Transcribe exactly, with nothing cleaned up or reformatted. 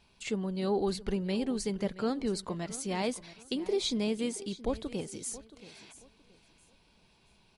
testemunhou os primeiros intercâmbios comerciais entre chineses e portugueses.